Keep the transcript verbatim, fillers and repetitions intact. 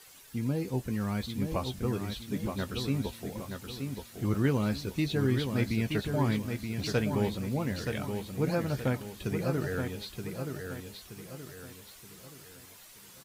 You may open your eyes to new possibilities that you've never seen before. You would realize that these areas may be intertwined, and setting goals in one area would have an effect to the other areas, to the other areas, to the other areas.